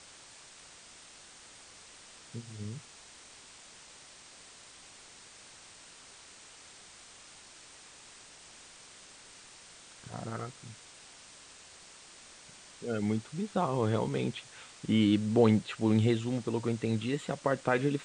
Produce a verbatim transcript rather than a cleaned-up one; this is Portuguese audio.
Uhum. Caraca. É muito bizarro, realmente. E, bom, em- tipo, em resumo, pelo que eu entendi, esse apartheid ele